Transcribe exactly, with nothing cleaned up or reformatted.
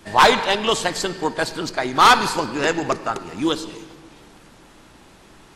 White Anglo Saxon Protestants का इमाम इस वक्त जो है वो बरतानिया यूएसए।